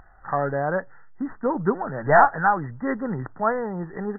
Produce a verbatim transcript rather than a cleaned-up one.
hard at it. He's still doing it. Yeah. And now he's gigging, he's playing, and he's, and he's